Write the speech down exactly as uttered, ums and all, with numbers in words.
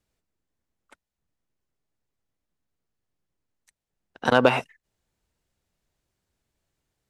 انا بح...